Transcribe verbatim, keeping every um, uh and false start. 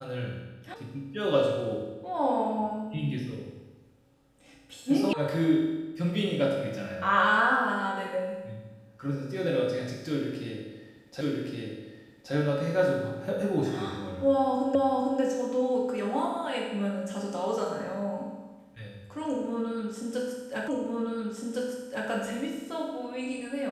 을 이렇게 띄워가지고 어. 비행기에서 비행기? 그래서 그 경비인 같은 거 있잖아요. 아, 네네. 네. 그래서 뛰어내려가 제가 직접 이렇게 자유 이렇게 자유롭게 해가지고 해, 해보고 싶어요. 와, 근데, 근데 저도 그 영화에 보면 자주 나오잖아요. 네. 그런 거 보면은 진짜, 약간 보면은 진짜 약간 재밌어 보이기는 해요.